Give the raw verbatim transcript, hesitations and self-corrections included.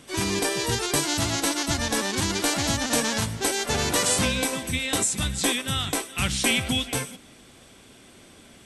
Sino che a sfaccina a scicut